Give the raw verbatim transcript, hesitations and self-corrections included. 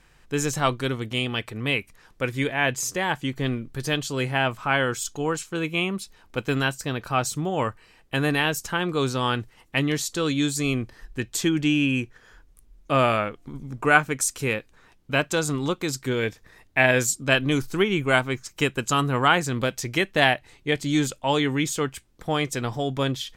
this is how good of a game I can make. But if you add staff, you can potentially have higher scores for the games, but then that's going to cost more. And then as time goes on, and you're still using the two D uh, graphics kit, that doesn't look as good as that new three D graphics kit that's on the horizon. But to get that, you have to use all your research points and a whole bunch